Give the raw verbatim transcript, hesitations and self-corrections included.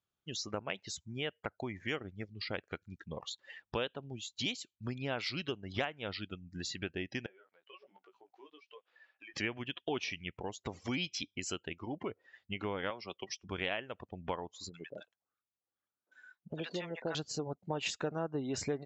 Садомайтис мне такой веры не внушает, как Ник Норс. Поэтому здесь мы неожиданно, я неожиданно для себя, да и ты, наверное, тоже, мы приходим к выводу, что Литве будет очень непросто выйти из этой группы, не говоря уже о том, чтобы реально потом бороться за медаль. Ну, мне кажется, вот матч с Канадой, если они